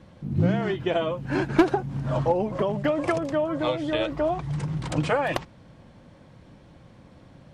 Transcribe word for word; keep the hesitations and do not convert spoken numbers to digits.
There we go. Oh, go, go, go, go, go, oh, go, shit. go. I'm trying.